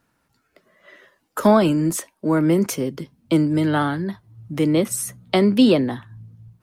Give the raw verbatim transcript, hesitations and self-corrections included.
Coins were minted in Milan, Venice and Vienna.